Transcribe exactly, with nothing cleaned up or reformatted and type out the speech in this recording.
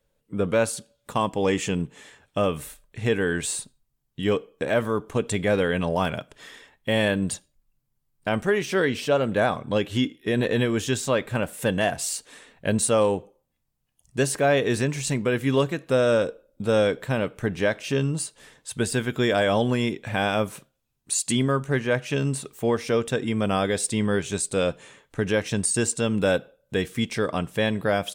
the best compilation of hitters you'll ever put together in a lineup. And I'm pretty sure he shut him down. Like he, and, and it was just like kind of finesse. And so this guy is interesting, but if you look at the, the kind of projections specifically, I only have Steamer projections for Shota Imanaga. Steamer is just a projection system that they feature on Fangraphs.